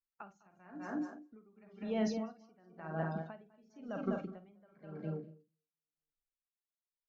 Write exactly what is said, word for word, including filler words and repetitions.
Als serrans, l'orografia és molt accidentada i fa difícil l'aprofitament del riu.